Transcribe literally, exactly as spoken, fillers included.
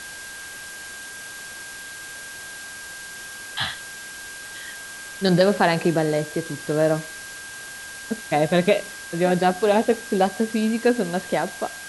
Non devo fare anche i balletti e tutto, vero? Ok, perché abbiamo già appurato che sul lato fisico sono una schiappa.